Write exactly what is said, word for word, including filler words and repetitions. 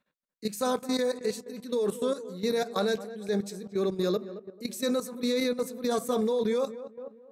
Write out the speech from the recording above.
X artı y eşittir iki doğrusu yine analitik düzlemi çizip yorumlayalım. X yerine sıfır, y yerine sıfır yazsam ne oluyor?